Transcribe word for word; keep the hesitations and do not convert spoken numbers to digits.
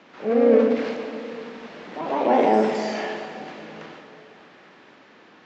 Mm. What else?